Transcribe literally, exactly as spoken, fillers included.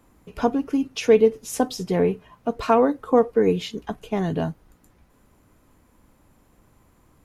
A publicly traded subsidiary of Power Corporation of Canada.